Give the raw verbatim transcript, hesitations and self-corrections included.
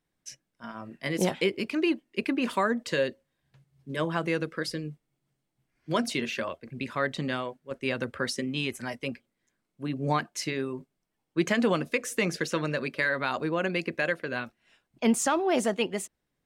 Um, and it's, yeah. it, it can be, it can be hard to know how the other person wants you to show up. It can be hard to know what the other person needs. And I think we want to, we tend to want to fix things for someone that we care about. We want to make it better for them. In some ways, I think this